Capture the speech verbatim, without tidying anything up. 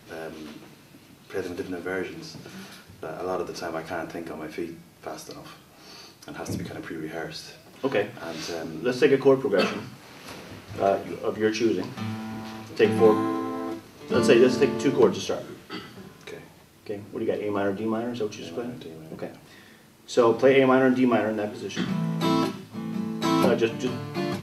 um, play them in different inversions, that a lot of the time I can't think on my feet fast enough, and has to be kind of pre-rehearsed. Okay. And um, let's take a chord progression uh, of your choosing. Take four. Let's say let's take two chords to start. Okay. Okay. What do you got? A minor, D minor. Is that what you just played? D minor. Okay. So play A minor and D minor in that position. Uh, just, just